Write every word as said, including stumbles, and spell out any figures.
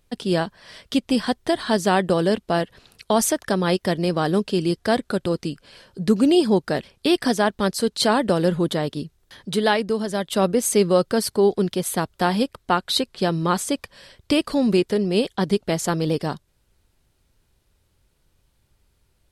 किया कि तिहत्तर हजार डॉलर पर औसत कमाई करने वालों के लिए कर कटौती दुगनी होकर एक हजार पाँच सौ चार डॉलर हो जाएगी। जुलाई दो हजार चौबीस से वर्कर्स को उनके साप्ताहिक, पाक्षिक या मासिक टेक होम वेतन में अधिक पैसा मिलेगा।